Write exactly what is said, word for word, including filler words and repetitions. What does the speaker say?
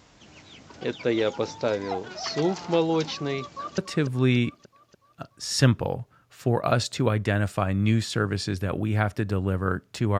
Это я поставил суп молочный. Relatively simple for us to identify new services that we have to deliver to our